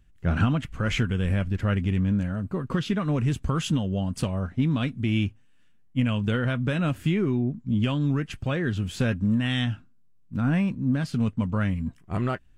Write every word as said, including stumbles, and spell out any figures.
God, how much pressure do they have to try to get him in there? Of course, you don't know what his personal wants are. He might be, you know, there have been a few young, rich players who've said, nah, I ain't messing with my brain. I'm not